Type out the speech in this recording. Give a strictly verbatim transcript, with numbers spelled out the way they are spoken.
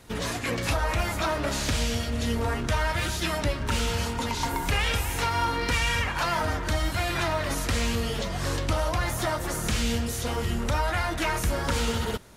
So you run on gasoline.